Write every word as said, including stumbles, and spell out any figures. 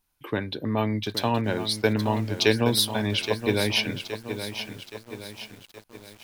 frequent among Gitanos than among the general Spanish population.